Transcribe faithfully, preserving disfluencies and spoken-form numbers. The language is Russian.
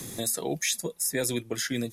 сообщество связывают большие надежды.